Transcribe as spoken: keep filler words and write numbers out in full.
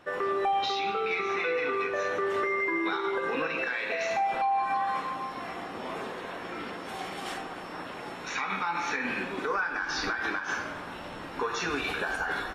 さんばん線ドアが閉まります。ご注意ください。